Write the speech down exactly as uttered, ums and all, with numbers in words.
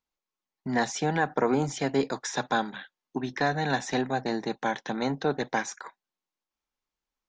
Nació en la provincia de Oxapampa, ubicada en la selva del departamento de Pasco.